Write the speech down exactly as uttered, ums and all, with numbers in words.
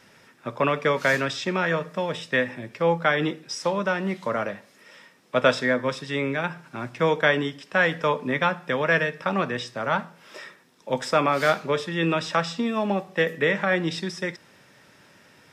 この教会の姉妹を通して教会に相談に来られ、私がご主人が教会に行きたいと願っておられたのでしたら、奥様がご主人の写真を持って礼拝に出席